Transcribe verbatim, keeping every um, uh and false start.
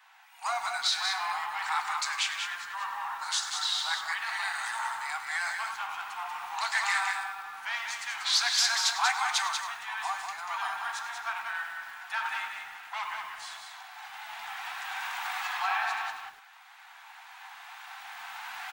Loving a slam dunk competition. That's the second year in the N B A. Look again. six six Michael Jordan.